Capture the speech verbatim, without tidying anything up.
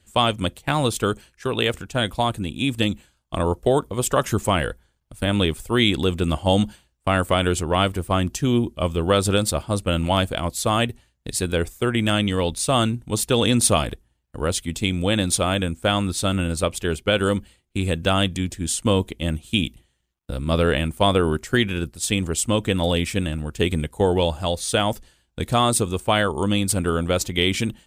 five McAllister shortly after ten o'clock in the evening on a report of a structure fire. A family of three lived in the home. Firefighters arrived to find two of the residents, a husband and wife, outside. They said their thirty-nine-year-old son was still inside. A rescue team went inside and found the son in his upstairs bedroom. He had died due to smoke and heat. The mother and father were treated at the scene for smoke inhalation and were taken to Corewell Health South. The cause of the fire remains under investigation.